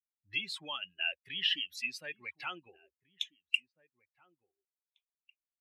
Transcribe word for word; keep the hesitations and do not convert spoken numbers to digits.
This one na three shapes inside rectangle.